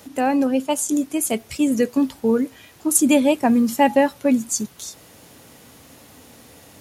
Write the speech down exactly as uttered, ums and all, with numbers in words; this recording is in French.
Clinton aurait facilité cette prise de contrôle, considérée comme une faveur politique.